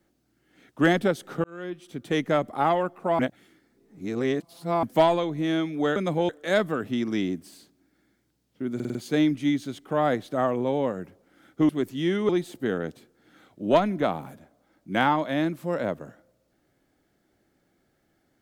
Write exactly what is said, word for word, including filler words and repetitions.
Grant us courage to take up our cross and follow him wherever he leads, through the same Jesus Christ, our Lord, who is with you, Holy Spirit, one God, now and forever.